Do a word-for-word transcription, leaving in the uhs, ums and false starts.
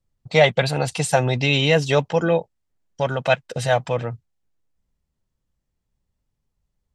Que hay personas que están muy divididas. Yo por lo, por lo, part- o sea, por